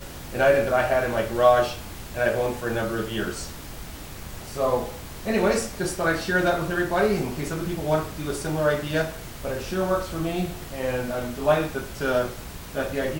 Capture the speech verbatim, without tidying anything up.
an item that I had in my garage and I've owned for a number of years. So anyways, just thought I'd share that with everybody in case other people wanted to do a similar idea, but it sure works for me, and I'm delighted that, uh, that the idea